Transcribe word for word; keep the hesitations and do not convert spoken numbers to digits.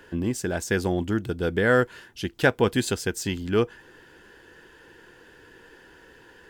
C'est la saison deux de The Bear. J'ai capoté sur cette série-là.